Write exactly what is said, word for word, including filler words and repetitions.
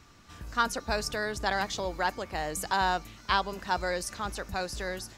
concert posters that are actual replicas of album covers, concert posters.